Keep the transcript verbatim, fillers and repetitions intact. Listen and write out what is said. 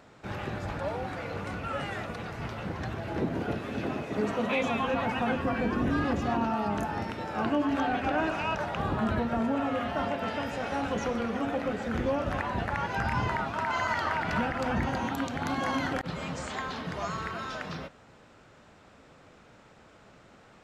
Estos dos atletas parecen decididos a, a no mirar atrás y con la buena ventaja que están sacando sobre el grupo perseguidor. Ya no están haciendo ningún momento.